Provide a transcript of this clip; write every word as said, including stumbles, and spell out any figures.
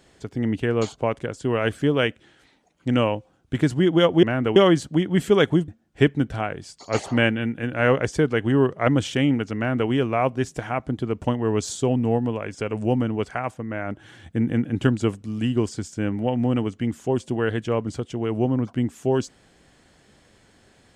I think in Michaela's podcast too, where I feel like, you know, because we we we Amanda, we always we, we feel like we've hypnotized us men, and and I, I said like we were I'm ashamed as a man that we allowed this to happen to the point where it was so normalized that a woman was half a man in, in, in terms of the legal system. One woman was being forced to wear a hijab in such a way. A woman was being forced